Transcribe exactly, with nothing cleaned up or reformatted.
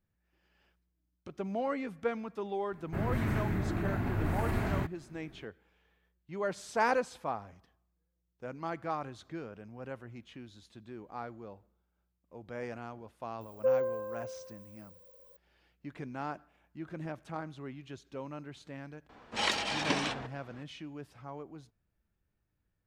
But the more you've been with the Lord, the more you know His character, the more you know His nature, you are satisfied that my God is good, and whatever He chooses to do, I will obey and I will follow and I will rest in Him. You cannot, you can have times where you just don't understand it. You may even have an issue with how it was done.